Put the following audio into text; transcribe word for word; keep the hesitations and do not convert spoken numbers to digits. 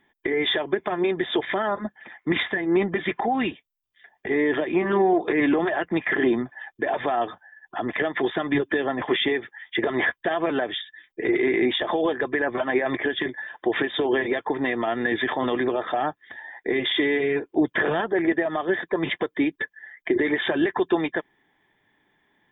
שהרבה פעמים בסופם מסתיימים בזיכוי. ראינו לא מעט מקרים בעבר, המקרה המפורסם ביותר, אני חושב, שגם נכתב עליו שחור על גבי לבן, היה המקרה של פרופסור יעקב נאמן, זיכרונו לברכה, שהוטרד על ידי המערכת המשפטית כדי לסלק אותו מתפקידו.